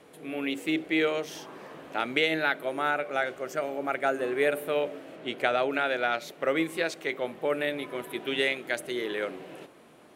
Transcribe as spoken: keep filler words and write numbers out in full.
municipios, también la comar, la, el Consejo Comarcal del Bierzo y cada una de las provincias que componen y constituyen Castilla y León.